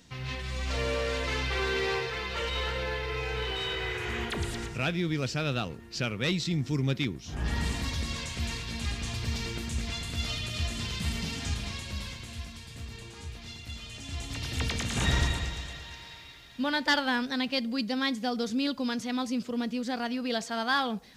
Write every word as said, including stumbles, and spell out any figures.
Ràdio Vilassar de Dalt, serveis informatius. Bona tarda. En aquest vuit de maig del dos mil comencem els informatius a Ràdio Vilassar de Dalt.